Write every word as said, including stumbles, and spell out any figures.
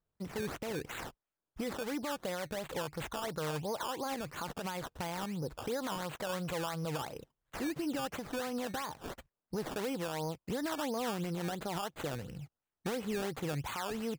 free space. Your cerebral therapist or prescriber will outline a customized plan with clear milestones along the way, so you can get to feeling your best. With Cerebral, you're not alone in your mental health journey. We're here to empower you